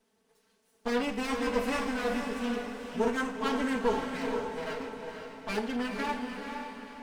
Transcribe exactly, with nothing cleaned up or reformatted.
पानी दे के दसिया मुर्गियों पांच मिनट हो पांच मिनट